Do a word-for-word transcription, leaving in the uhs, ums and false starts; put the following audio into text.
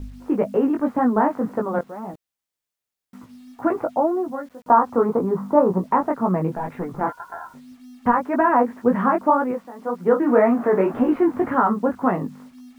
sixty to eighty percent less than similar brands. Quince only works with factories that use safe and ethical manufacturing practices. Pack your bags with high-quality essentials you'll be wearing for vacations to come with Quince.